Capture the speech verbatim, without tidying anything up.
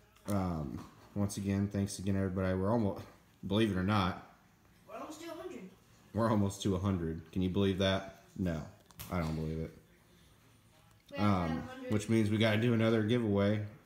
Um, once again, thanks again, everybody. We're almost, believe it or not, we're almost to one hundred. We're almost to one hundred. Can you believe that? No, I don't believe it. Um, which means we got to do another giveaway.